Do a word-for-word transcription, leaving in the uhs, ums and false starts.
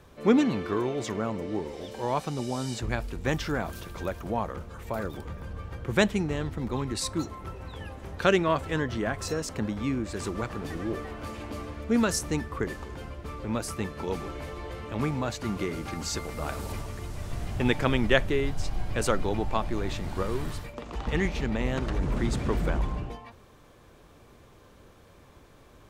Women and girls around the world are often the ones who have to venture out to collect water or firewood, preventing them from going to school. Cutting off energy access can be used as a weapon of war. We must think critically, we must think globally, and we must engage in civil dialogue. In the coming decades, as our global population grows, energy demand will increase profoundly.